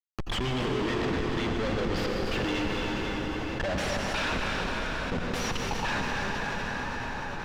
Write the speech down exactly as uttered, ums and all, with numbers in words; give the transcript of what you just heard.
Two women, three brothers, three cats.